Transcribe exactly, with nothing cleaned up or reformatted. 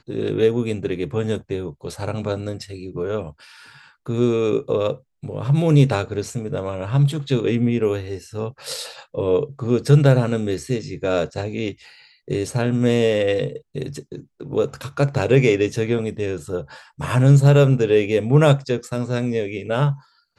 그 외국인들에게 번역되었고 사랑받는 책이고요. 그 어, 뭐 한문이 다 그렇습니다만 함축적 의미로 해서 어, 그 전달하는 메시지가 자기 이 삶에 뭐 각각 다르게 이래 적용이 되어서 많은 사람들에게 문학적 상상력이나